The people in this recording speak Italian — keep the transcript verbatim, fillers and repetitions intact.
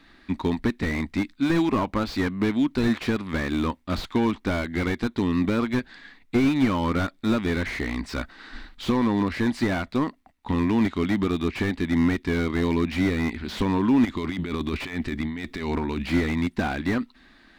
competenti, l'Europa si è bevuta il cervello, ascolta Greta Thunberg e ignora la vera scienza. Sono uno scienziato, con l'unico libero docente di meteorologia, sono l'unico libero docente di meteorologia in Italia,